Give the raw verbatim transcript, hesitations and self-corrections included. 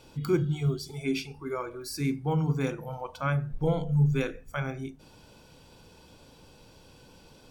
Good news in Haitian Creole, you say bon nouvelle one more time. Bon nouvelle. Finally,